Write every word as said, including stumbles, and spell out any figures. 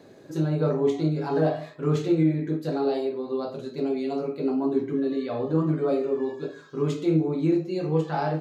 ಈಗ ರೋಸ್ಟಿಂಗ್ ಅಂದರೆ roasting YouTube channel ಆಗಿರ್ಬೋದು, ಅದ್ರ ಜೊತೆ ನಾವು ಏನಾದರೂ ನಮ್ಮೊಂದು ಯೂಟ್ಯೂಬ್ನಲ್ಲಿ ಯಾವುದೇ ಒಂದು ವಿಡಿಯೋ ಆಗಿರೋ ರೋಸ್ಟಿಂಗು ಈ ರೀತಿ ರೋಸ್ಟ್ ಆ